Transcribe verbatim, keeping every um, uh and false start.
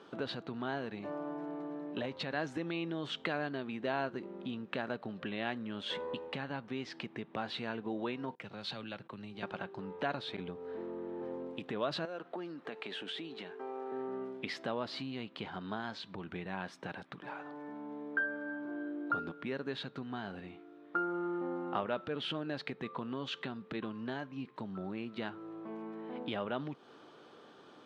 a tu madre, la echarás de menos cada Navidad y en cada cumpleaños, y cada vez que te pase algo bueno querrás hablar con ella para contárselo, y te vas a dar cuenta que su silla está vacía y que jamás volverá a estar a tu lado. Cuando pierdes a tu madre, habrá personas que te conozcan, pero nadie como ella, y habrá muchos